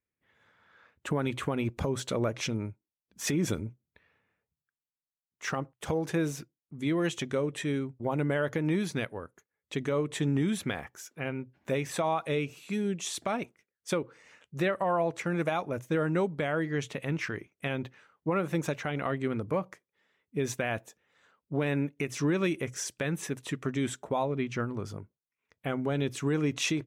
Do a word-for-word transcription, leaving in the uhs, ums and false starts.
twenty twenty post-election season, Trump told his viewers to go to One America News Network, to go to Newsmax, and they saw a huge spike. So there are alternative outlets. There are no barriers to entry. And one of the things I try and argue in the book is that when it's really expensive to produce quality journalism, and when it's really cheap